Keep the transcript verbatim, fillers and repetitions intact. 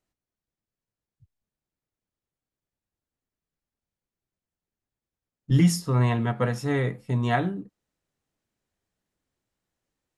Listo, Daniel, me parece genial.